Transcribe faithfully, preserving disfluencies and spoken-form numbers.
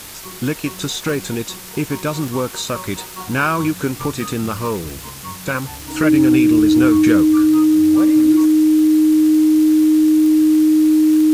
Lick it to straighten it. If it doesn't work, suck it. Now you can put it in the hole. Damn, threading a needle is no joke.